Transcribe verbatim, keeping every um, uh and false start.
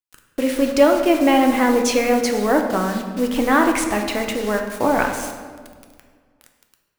But if we don't give Madame How material to work on, we cannot expect her to work for us.